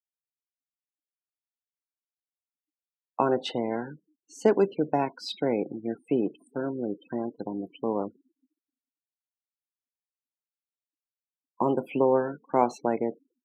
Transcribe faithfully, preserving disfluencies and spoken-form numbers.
On a chair, sit with your back straight and your feet firmly planted on the floor. On the floor, cross-legged,